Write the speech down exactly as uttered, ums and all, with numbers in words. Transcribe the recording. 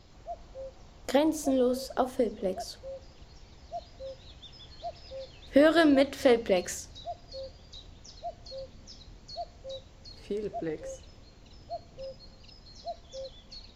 Grenzenlos auf Filmplex. Höre mit Filmplex. Filmplex.